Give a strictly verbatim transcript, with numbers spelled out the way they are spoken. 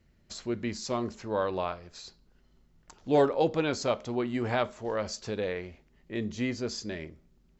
would be sung through our lives. Lord, open us up to what you have for us today. In Jesus' name,